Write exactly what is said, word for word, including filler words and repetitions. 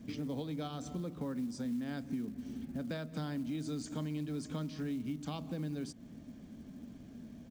Of the Holy Gospel according to Saint Matthew. At that time, Jesus, coming into his country, he taught them in their